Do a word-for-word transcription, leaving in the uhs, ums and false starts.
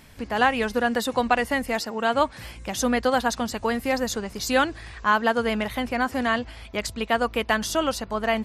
Hospitalarios. Durante su comparecencia ha asegurado que asume todas las consecuencias de su decisión, ha hablado de emergencia nacional y ha explicado que tan solo se podrá